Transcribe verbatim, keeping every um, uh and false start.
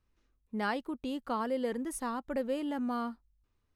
நாய்க்குட்டி காலைல இருந்து சாப்பிடவே இல்லம்மா.